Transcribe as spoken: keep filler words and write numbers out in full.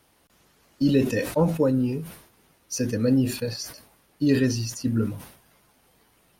Il était empoigné, c'était manifeste, irrésistiblement.